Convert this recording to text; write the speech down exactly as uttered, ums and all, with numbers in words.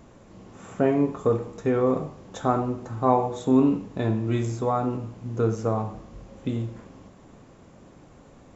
Frank Cloutier Cham Tao Soon and Ridzwan Dzafir